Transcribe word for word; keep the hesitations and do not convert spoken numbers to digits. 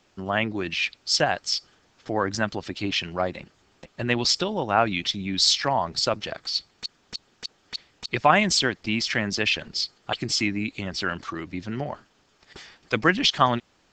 language sets for exemplification writing, and they will still allow you to use strong subjects. If I insert these transitions, I can see the answer improve even more. The British colony